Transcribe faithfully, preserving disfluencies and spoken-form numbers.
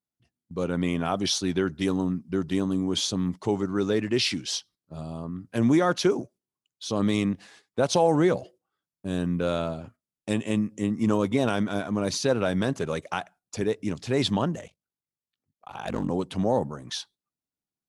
But I mean, obviously they're dealing, they're dealing with some COVID related issues. Um, and we are too. So, I mean, that's all real. And, uh, and, and, and, you know, again, I'm, I, when I said it, I meant it. Like I, today, you know, today's Monday. I don't know what tomorrow brings.